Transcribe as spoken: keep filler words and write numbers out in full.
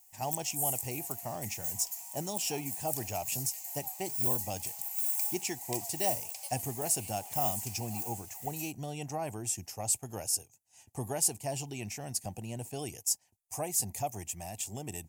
how much you want to pay for car insurance, and they'll show you coverage options that fit your budget. Get your quote today at Progressive dot com to join the over twenty-eight million drivers who trust Progressive. Progressive Casualty Insurance Company and Affiliates. Price and coverage match limited